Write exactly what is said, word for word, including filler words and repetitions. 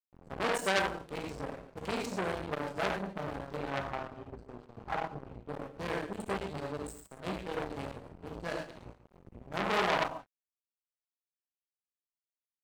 Let's start with the cases. The cases are anywhere right in front of the J R R P station. There are two stations of this to make sure that they number one.